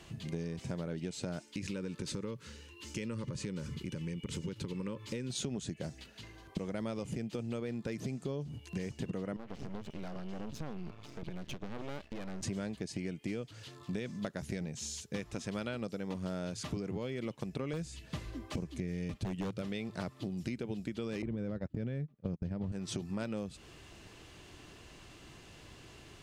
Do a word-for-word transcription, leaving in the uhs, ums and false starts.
de esta maravillosa Isla del Tesoro que nos apasiona y también, por supuesto, como no, en su música. Programa doscientos noventa y cinco de este programa que hacemos La Banda del Sound. Pepe Nacho que habla y Anán Simán, que sigue el tío de vacaciones. Esta semana no tenemos a Scooter Boy en los controles porque estoy yo también a puntito a puntito de irme de vacaciones. Os dejamos en sus manos